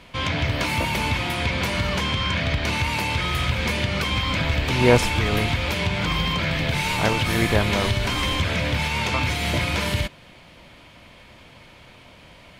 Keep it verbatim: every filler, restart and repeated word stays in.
Yes, really. I was really damn low.